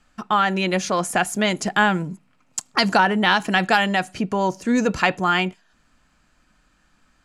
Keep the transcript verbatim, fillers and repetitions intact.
on the initial assessment. Um, I've got enough, and I've got enough people through the pipeline